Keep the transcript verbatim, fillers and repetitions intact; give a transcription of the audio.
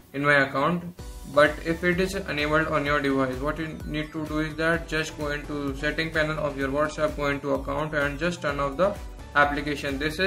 in my account. But if it is enabled on your device, what you need to do is that just go into setting panel of your WhatsApp, go into account and just turn off the application. This is